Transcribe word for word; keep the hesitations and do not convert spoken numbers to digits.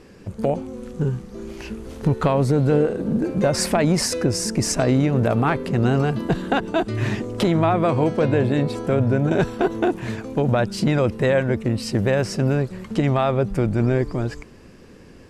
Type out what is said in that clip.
Pó, né? Por causa da, das faíscas que saíam da máquina, né? Queimava a roupa da gente toda, né? Ou batina, ou terno que a gente tivesse, né? Queimava tudo, né?